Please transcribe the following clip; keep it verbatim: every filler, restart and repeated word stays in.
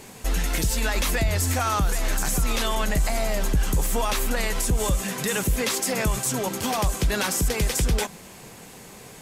Cause she like fast cars. I seen her on the Ave before I fled to her. Did a fishtail to a park, then I said to her.